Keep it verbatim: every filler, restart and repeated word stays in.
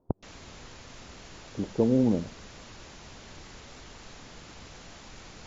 Слишком умная.